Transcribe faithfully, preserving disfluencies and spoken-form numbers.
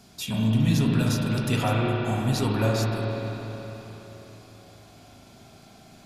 Du mésoblaste latéral en mésoblaste